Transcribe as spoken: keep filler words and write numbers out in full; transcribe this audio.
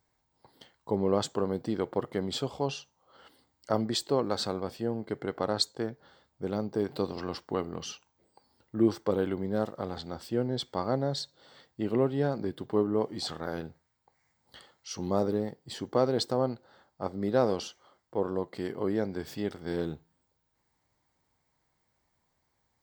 como lo has prometido, porque mis ojos han visto la salvación que preparaste delante de todos los pueblos, luz para iluminar a las naciones paganas y gloria de tu pueblo Israel. Su madre y su padre estaban admirados por lo que oían decir de él.